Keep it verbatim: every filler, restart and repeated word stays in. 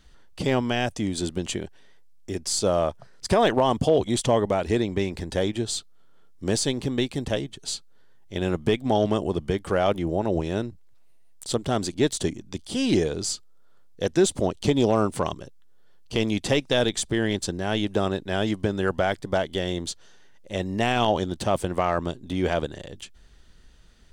Cam Matthews has been shooting. It's uh, it's kind of like Ron Polk used to talk about hitting being contagious. Missing can be contagious. And in a big moment with a big crowd, you want to win, sometimes it gets to you. The key is, at this point, can you learn from it? Can you take that experience, and now you've done it, now you've been there back-to-back games, and now in the tough environment, do you have an edge?